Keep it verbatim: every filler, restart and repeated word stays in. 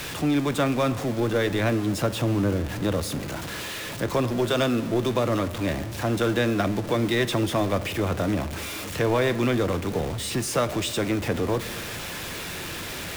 통일부 장관 후보자에 대한 인사청문회를 열었습니다. 권 후보자는 모두 발언을 통해 단절된 남북관계의 정상화가 필요하다며 대화의 문을 열어두고 실사구시적인 태도로